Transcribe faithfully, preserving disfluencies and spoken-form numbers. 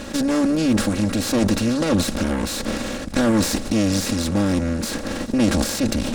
There's no need for him to say that he loves Paris. Paris is his mind's natal city.